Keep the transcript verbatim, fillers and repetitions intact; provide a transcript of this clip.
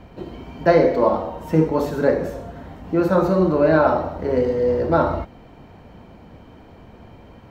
ダイエットは成功しづらいです。有酸素運動や、えー、まあ